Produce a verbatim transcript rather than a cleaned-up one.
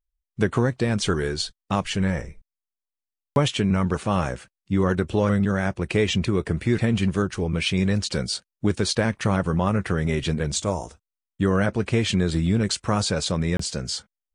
The correct answer is option A. Question number five. You are deploying your application to a Compute Engine virtual machine instance, with the Stackdriver monitoring agent installed. Your application is a Unix process on the instance.